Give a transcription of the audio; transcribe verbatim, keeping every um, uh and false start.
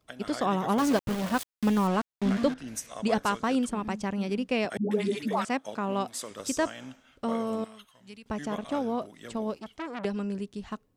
itu seolah-olah nggak punya hak menolak untuk diapa-apain sama pacarnya. Jadi kayak udah jadi konsep kalau kita uh, jadi pacar cowok, cowok itu udah memiliki hak